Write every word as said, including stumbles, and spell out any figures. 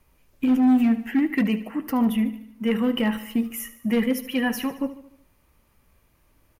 Il n'y eut plus que des coups tendus, des regards fixes, des respirations op...